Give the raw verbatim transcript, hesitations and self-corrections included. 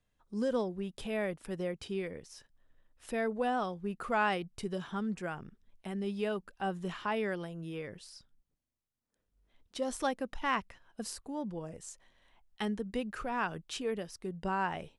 Little we cared for their tears. Farewell, we cried to the humdrum and the yoke of the hireling years. Just like a pack of schoolboys, and the big crowd cheered us goodbye,